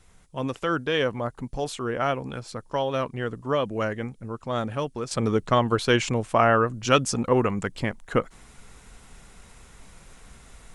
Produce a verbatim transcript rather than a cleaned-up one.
On the third day of my compulsory idleness, I crawled out near the grub wagon and reclined helpless under the conversational fire of Judson Odom, the camp cook.